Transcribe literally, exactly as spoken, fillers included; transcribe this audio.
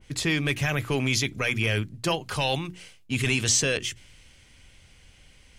to mechanical music radio dot com. You can either search